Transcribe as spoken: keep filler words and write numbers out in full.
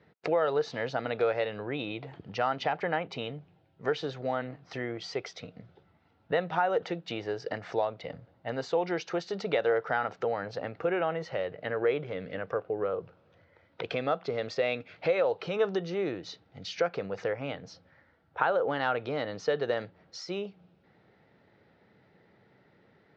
For our listeners, I'm going to go ahead and read John chapter nineteen, verses one through sixteen. Then Pilate took Jesus and flogged him, and the soldiers twisted together a crown of thorns and put it on his head and arrayed him in a purple robe. They came up to him, saying, "Hail, King of the Jews!" and struck him with their hands. Pilate went out again and said to them, "See,